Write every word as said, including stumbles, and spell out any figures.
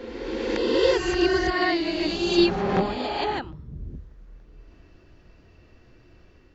Резкий музыкальный коллектив Пони М.